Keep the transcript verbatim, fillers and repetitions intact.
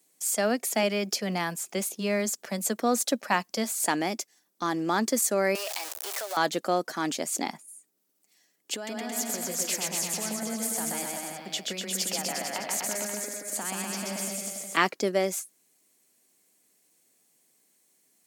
So excited to announce this year's Principles to Practice Summit on Montessori and Ecological Consciousness. Join, Join us for this transformative summit, which brings together experts, scientists, activists,